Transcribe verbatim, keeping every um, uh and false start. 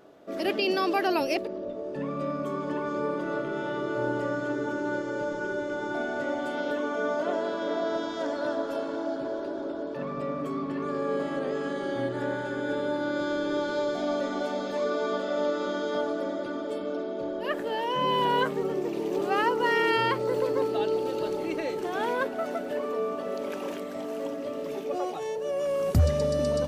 এটা তিন নম্বরটা লং এটা